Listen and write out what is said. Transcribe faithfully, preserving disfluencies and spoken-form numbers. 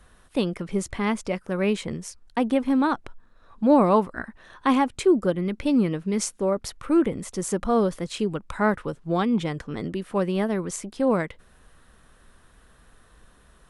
Think of his past declarations. I give him up. Moreover, I have too good an opinion of Miss Thorpe's prudence to suppose that she would part with one gentleman before the other was secured.